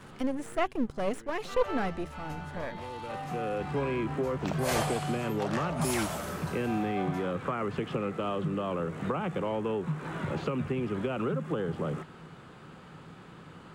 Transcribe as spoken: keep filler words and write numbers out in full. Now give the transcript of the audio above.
And in the second place, why shouldn't I be fun first? That uh, twenty-fourth and twenty-fifth man will not be in the uh, five or six hundred thousand dollar bracket, although uh, some teams have gotten rid of players like